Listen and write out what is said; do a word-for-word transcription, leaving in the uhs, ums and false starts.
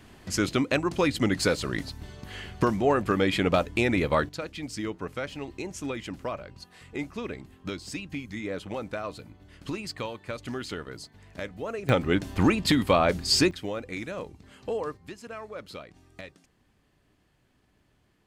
system and replacement accessories. For more information about any of our Touch and Seal professional installation products, including the C P D S one thousand, please call customer service at one eight hundred, three two five, six one eight zero or visit our website at